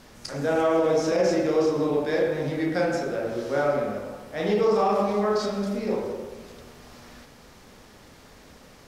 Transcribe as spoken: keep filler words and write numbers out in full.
And then our Lord says he goes a little bit and he repents of that. He goes, well, you know. And he goes off and he works in the field.